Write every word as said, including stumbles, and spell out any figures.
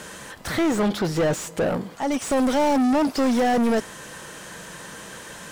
très enthousiaste. Alexandra Montoya, animatrice.